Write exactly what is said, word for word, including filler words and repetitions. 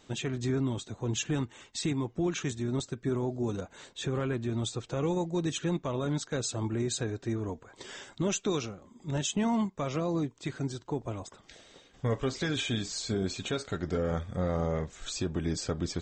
в начале девяностых. Он член Сейма Польши с девяносто первого года, с февраля девяносто второго года член Парламентской ассамблеи Совета Европы. Ну что же, начнем, пожалуй, Тихон Дзитко, пожалуйста. Вопрос следующий. Сейчас, когда э, все были события